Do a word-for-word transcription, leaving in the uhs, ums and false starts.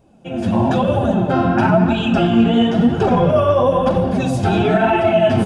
Going, I'll be eating, oh, cause here I am.